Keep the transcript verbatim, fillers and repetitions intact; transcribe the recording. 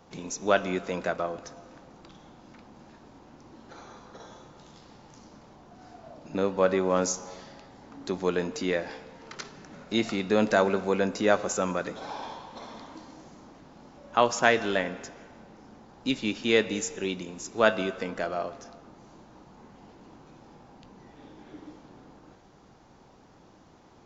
things. What do you think about? Nobody wants to volunteer. If you don't, I will volunteer for somebody. Outside Lent, if you hear these readings, what do you think about?